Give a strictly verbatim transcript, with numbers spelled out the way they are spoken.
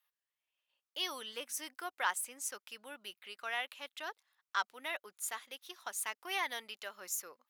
এই উল্লেখযোগ্য প্ৰাচীন চকীবোৰ বিক্ৰী কৰাৰ ক্ষেত্ৰত আপোনাৰ উৎসাহ দেখি সঁচাকৈয়ে আনন্দিত হৈছোঁ।